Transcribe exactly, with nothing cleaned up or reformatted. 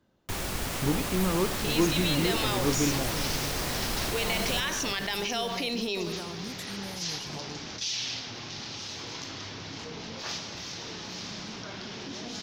He's giving them out. With the class madam helping him.